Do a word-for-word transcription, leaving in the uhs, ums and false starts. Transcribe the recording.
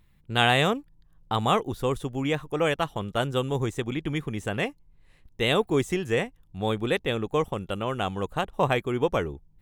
নাৰায়ণ, আমাৰ ওচৰ চুবুৰীয়াসকলৰ এটা সন্তান জন্ম হৈছে বুলি তুমি শুনিছানে? তেওঁ কৈছিল যে মই বোলে তেওঁলোকৰ সন্তানৰ নাম ৰখাত সহায় কৰিব পাৰোঁ।